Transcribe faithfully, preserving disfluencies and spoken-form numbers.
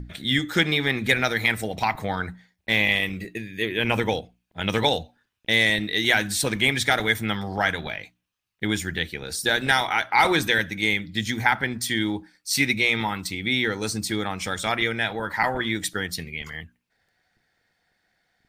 You couldn't even get another handful of popcorn and another goal, another goal. And yeah, so the game just got away from them right away. It was ridiculous. Now, I, I was there at the game. Did you happen to see the game on T V or listen to it on Sharks Audio Network? How were you experiencing the game, Aaron?